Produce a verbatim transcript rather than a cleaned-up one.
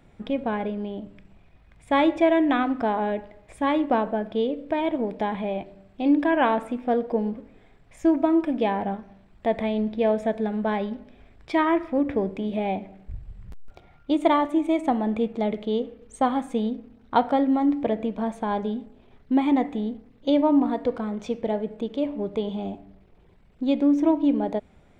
के बारे में। साई चरण नाम का अर्थ साई बाबा के पैर होता है। इनका राशिफल कुंभ, शुभ अंक ग्यारह तथा इनकी औसत लंबाई चार फुट होती है। इस राशि से संबंधित लड़के साहसी, अक्लमंद, प्रतिभाशाली, मेहनती एवं महत्वाकांक्षी प्रवृत्ति के होते हैं। ये दूसरों की मदद